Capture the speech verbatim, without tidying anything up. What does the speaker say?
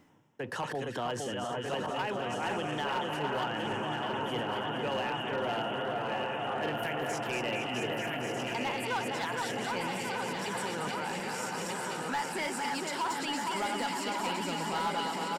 the couple dozen. I, was like, I would, I would not for one, you know, go after uh, an infected cicada. And that's not just chickens, it's zero gross. Matt says if you toss these drugged up chickens on the barbie,